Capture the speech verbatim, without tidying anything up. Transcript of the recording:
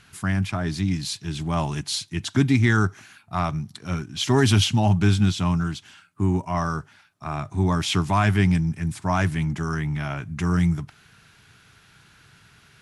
franchisees as well. It's it's good to hear um, uh, stories of small business owners who are uh, who are surviving and, and thriving during uh, during the